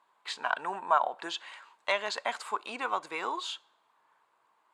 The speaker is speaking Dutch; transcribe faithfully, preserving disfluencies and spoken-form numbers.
nou, noem het maar op. Dus er is echt voor ieder wat wils.